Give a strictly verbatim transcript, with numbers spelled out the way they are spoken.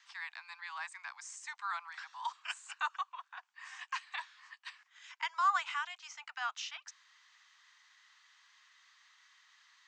accurate and then realizing that was super unreadable. So. And Molly, how did you think about Shakespeare?